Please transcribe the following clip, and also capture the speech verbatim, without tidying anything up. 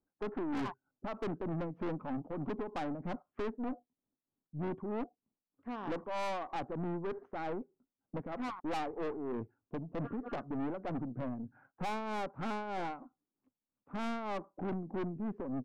ก็คือถ้าเป็นเป็นในเชิงของคนทั่วไปนะครับ Facebook YouTube แล้วก็อาจจะมีเว็บไซต์นะครับ ไลน์ โอ เอ ผมผมพิจารณาอย่างนี้แล้วกันคุณแพนถ้าถ้าถ้าคุณคุณที่สน